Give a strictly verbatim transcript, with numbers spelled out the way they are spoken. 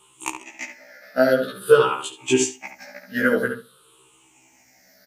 And that just, you know,